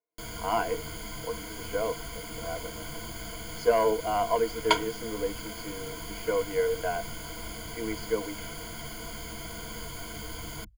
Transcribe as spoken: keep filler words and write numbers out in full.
Hi, welcome to the show. Thanks for having me. So, uh, obviously there is some relation to the show here in that a few weeks ago we